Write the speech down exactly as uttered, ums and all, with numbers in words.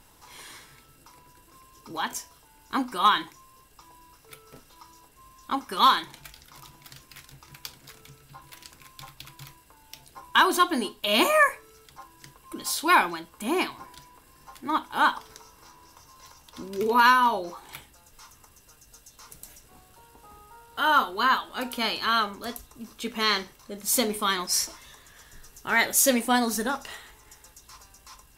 What? I'm gone. I'm gone. I was up in the air? I'm gonna swear I went down. Not up. Wow. Oh, wow. Okay, um, let Japan, the semifinals. Alright, let's semifinals it up.